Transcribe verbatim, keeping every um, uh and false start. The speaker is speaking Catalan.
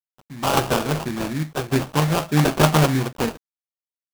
Va estar decidir es disposa una etapa de morter.